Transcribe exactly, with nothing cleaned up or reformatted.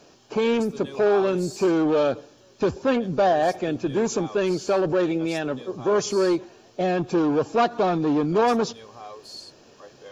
came to Poland to, uh, to think back and to do some things celebrating the anniversary and to reflect on the enormous